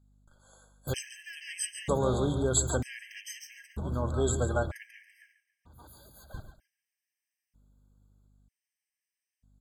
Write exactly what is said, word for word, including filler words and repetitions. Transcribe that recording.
de les illes Canàries i nord-est de Gran